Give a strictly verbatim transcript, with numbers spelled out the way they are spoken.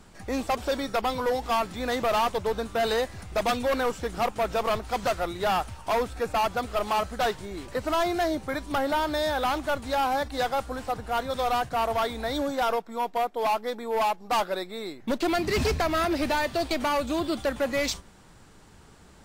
इन सब से भी दबंग लोगों का जी नहीं भरा तो दो दिन पहले दबंगों ने उसके घर पर जबरन कब्जा कर लिया और उसके साथ जमकर मारपिटाई की। इतना ही नहीं, पीड़ित महिला ने ऐलान कर दिया है कि अगर पुलिस अधिकारियों द्वारा कार्रवाई नहीं हुई आरोपियों पर तो आगे भी वो आत्मदाह करेगी। मुख्यमंत्री की तमाम हिदायतों के बावजूद उत्तर प्रदेश